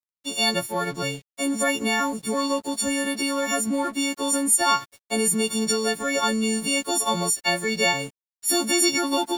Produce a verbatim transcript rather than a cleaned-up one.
And affordably. And right now, your local Toyota dealer has more vehicles in stock and is making delivery on new vehicles almost every day. So visit your local